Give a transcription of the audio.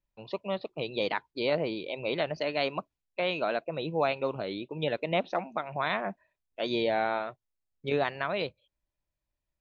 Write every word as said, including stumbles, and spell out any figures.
tần suất nó xuất hiện dày đặc vậy á, thì em nghĩ là nó sẽ gây mất cái gọi là cái mỹ quan đô thị cũng như là cái nếp sống văn hóa. Tại vì ờ, như anh nói đi,